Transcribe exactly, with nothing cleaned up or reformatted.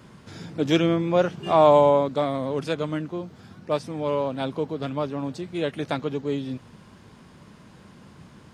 jury member Odisha ଗଭର୍ଣ୍ଣମେଣ୍ଟକୁ plus ନାଲ୍କୋକୁ ଧନ୍ୟବାଦ ଜଣାଉଛି କି ଆଟଲିଷ୍ଟ ତାଙ୍କ ଯୋଗୁଁ ଏଇ